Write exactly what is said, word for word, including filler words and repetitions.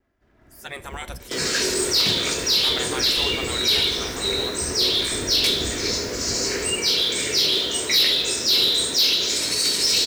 Szerintem rajtad kívül nem már szól benne, hogy nem